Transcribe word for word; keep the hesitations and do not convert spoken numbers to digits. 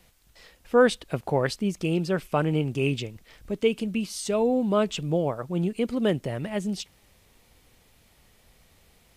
First, of course, these games are fun and engaging, but they can be so much more when you implement them as instructions.